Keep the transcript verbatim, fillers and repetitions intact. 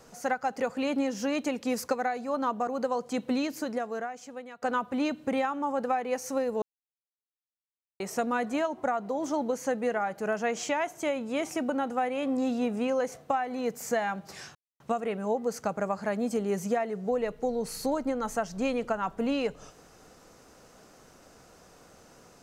сорокатрёхлетний житель Киевского района оборудовал теплицу для выращивания конопли прямо во дворе своего. И самодел продолжил бы собирать урожай счастья, если бы на дворе не явилась полиция. Во время обыска правоохранители изъяли более полусотни насаждений конопли.